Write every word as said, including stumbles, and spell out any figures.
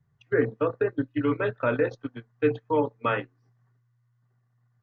Situé à une vingtaine de kilomètres à l'est de Thetford Mines.